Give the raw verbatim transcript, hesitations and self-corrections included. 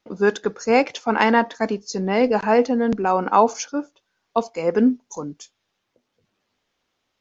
wird geprägt von einer traditionell gehaltenen blauen Aufschrift auf gelbem Grund.